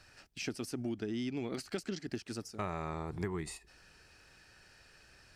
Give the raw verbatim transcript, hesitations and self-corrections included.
що це все буде. І, ну, розкажи трішки за це. А, дивись.